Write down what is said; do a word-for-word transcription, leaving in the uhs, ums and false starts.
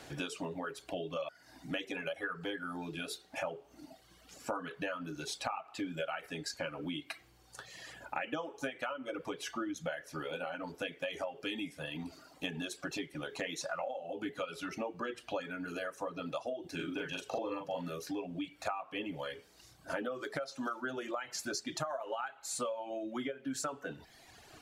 This one where it's pulled up, making it a hair bigger will just help firm it down to this top too that I think is kind of weak. I don't think I'm going to put screws back through it. I don't think they help anything in this particular case at all because there's no bridge plate under there for them to hold to. They're just pulling up on this little weak top anyway. I know the customer really likes this guitar a lot, so we got to do something.